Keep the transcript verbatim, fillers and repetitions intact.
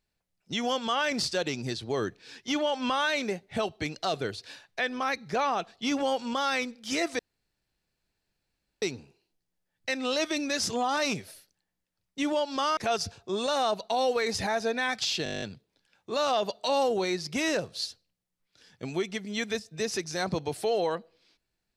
You won't mind studying his word. You won't mind helping others. And my God, you won't mind giving and living this life. You won't mind, because love always has an action. Love always gives. And we've given you this, this example before.